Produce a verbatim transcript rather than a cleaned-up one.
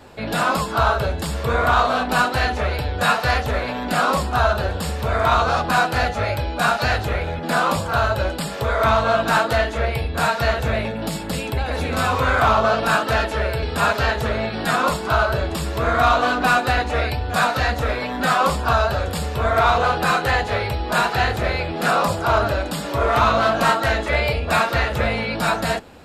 No other, we're all about that drink, about that drink. No other, we're all about that drink, about that drink. No other, we're all about that drink, about that drink. Because you know we're all about that drink, about that drink. No other, we're all about that drink, about that drink. No other, we're all about that drink, about that drink. No other, we're all about that drink, about that drink, about that.